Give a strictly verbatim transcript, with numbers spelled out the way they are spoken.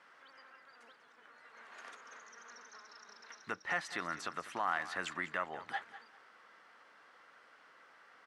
The pestilence of the flies has redoubled.